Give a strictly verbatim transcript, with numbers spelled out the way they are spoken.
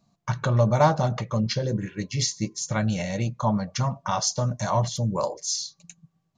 Ha collaborato anche con celebri registi stranieri come John Huston e Orson Welles.